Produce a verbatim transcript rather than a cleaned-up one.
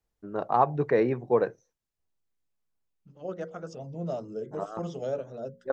عبده كيف غرز. هو جايب حاجه صغنونه، الجولف آه. فور صغيره على قد.